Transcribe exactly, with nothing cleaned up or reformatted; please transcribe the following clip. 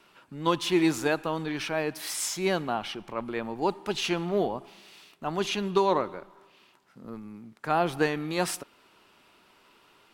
но через это Он решает все наши проблемы. Вот почему нам очень дорого каждое место,